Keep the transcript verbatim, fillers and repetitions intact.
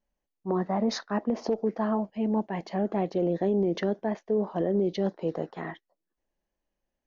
مادرش قبل سقوط هواپیما بچه رو در جلیقه نجات بسته و حالا نجات پیدا کرد.